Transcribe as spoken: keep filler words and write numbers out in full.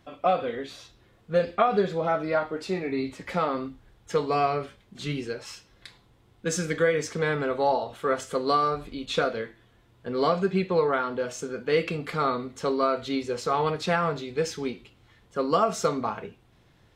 of others, then others will have the opportunity to come to love Jesus. This is the greatest commandment of all, for us to love each other and love the people around us so that they can come to love Jesus. So I want to challenge you this week to love somebody.